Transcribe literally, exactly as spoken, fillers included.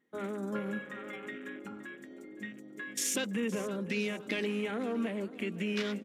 सदरां दियां कलियां महकदियां